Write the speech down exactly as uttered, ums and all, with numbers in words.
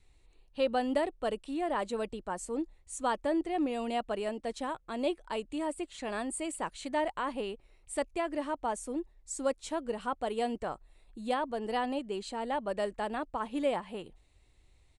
हे बंदर परकीय राजवटीपासून स्वातंत्र्य मिळवण्यापर्यंतच्या अनेक ऐतिहासिक क्षणांचे साक्षीदार आहे सत्याग्रहापासून स्वच्छग्रहापर्यंत, या बंदराने देशाला बदलताना पाहिले आहे.